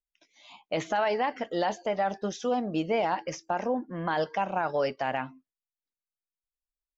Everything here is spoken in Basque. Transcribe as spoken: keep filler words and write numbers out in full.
Eztabaidak laster hartu zuen bidea esparru malkarragoetara.